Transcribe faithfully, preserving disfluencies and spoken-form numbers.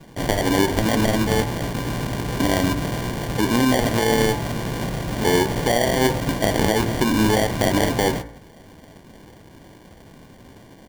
and losing a member, and the email is sales at A C E S M S